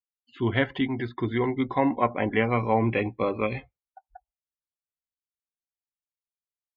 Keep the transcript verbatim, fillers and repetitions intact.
zu heftigen Diskussionen gekommen, ob ein leerer Raum denkbar sei.